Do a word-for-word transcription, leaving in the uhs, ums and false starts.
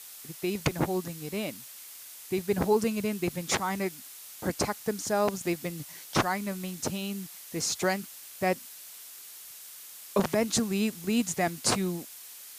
they've been holding it in. They've been holding it in. They've been trying to protect themselves. They've been trying to maintain this strength that eventually leads them to